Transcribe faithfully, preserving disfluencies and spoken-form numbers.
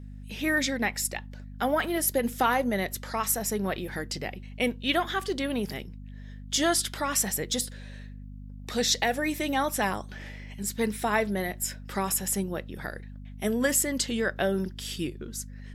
Here's your next step. I want you to spend five minutes processing what you heard today. And you don't have to do anything. Just process it. Just push everything else out and spend five minutes processing what you heard. And listen to your own cues.